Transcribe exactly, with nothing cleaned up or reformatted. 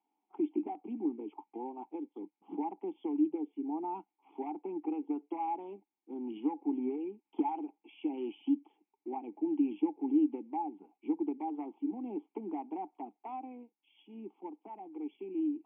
câștiga primul meci cu Polona Hercog. Foarte solidă Simona, foarte încrezătoare în jocul ei, chiar și-a ieșit oarecum din jocul ei de bază. Jocul de bază al Simonei e stânga-dreapta tare și forțarea greșelii